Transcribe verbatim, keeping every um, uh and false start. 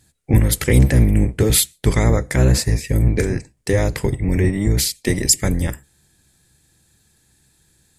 Unos treinta minutos duraba cada sesión del Teatro y Muderíos de España.